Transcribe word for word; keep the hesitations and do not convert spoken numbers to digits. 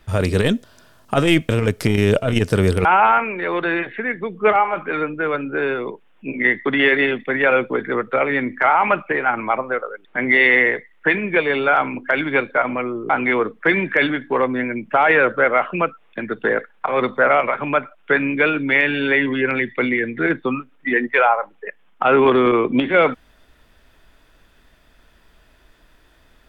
அறிகிறேன். அதை இவர்களுக்கு அறிய தருவீர்கள். நான் ஒரு சிறு குக்கிராமத்திலிருந்து வந்து இங்கே குடியேறி பெரிய அளவுக்கு வெற்றி பெற்றாலும் என் கிராமத்தை நான் மறந்துவிடவில்லை. அங்கே பெண்கள் எல்லாம் கல்வி கற்காமல் அங்கே ஒரு பெண் கல்விக்கூடம், எங்கள் தாயார் பெயர் ரஹ்மத் என்று பெயர், அவர் பெயரால் ரஹ்மத் பெண்கள் மேல்நிலை உயர்நிலைப் பள்ளி என்று தொண்ணூத்தி அஞ்சில் ஆரம்பித்தேன். அது ஒரு மிக